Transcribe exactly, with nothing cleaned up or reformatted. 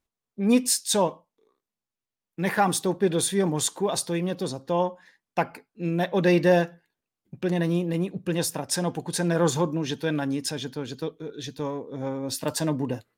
nic, co nechám vstoupit do svého mozku a stojí mě to za to, tak neodejde, úplně není, není úplně ztraceno, pokud se nerozhodnu, že to je na nic a že to, že to, že to uh, ztraceno bude.